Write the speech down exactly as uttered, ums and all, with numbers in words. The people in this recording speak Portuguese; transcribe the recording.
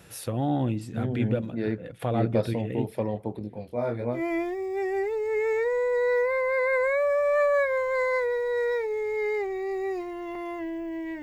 ações, a Bíblia Uhum. E aí, é e aí falada de outro passou um pouco, jeito. falou um pouco do conclave lá.